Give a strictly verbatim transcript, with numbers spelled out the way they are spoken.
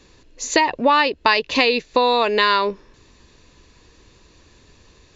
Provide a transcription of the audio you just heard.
Set white by K four now.